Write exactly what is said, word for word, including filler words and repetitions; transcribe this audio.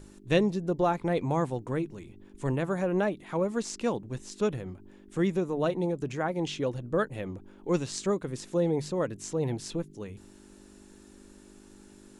Then did the Black Knight marvel greatly, for never had a knight, however skilled, withstood him, for either the lightning of the dragon shield had burnt him, or the stroke of his flaming sword had slain him swiftly.